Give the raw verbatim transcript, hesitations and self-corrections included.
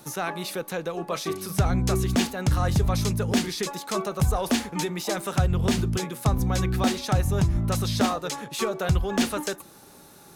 Zu sagen, ich wär Teil der Oberschicht. Zu sagen, dass ich nicht einreiche, war schon sehr ungeschickt. Ich konterte das aus, indem ich einfach eine Runde bring. Du fandst meine Quali scheiße, das ist schade. Ich hör deine Runde versetzt.